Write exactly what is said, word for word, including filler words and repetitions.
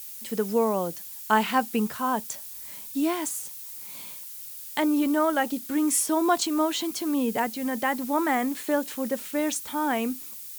to the world. I have been caught. Yes. And, you know, like it brings so much emotion to me that, you know, that woman felt for the first time